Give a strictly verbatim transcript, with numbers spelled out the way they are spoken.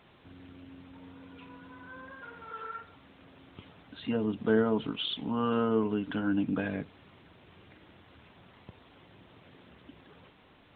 See how those barrels are slowly turning back.